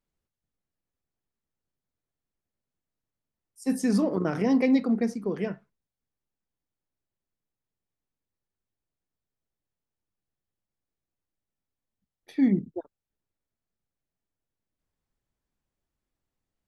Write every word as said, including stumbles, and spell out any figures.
Cette saison, on n'a rien gagné comme Classico, rien. Putain.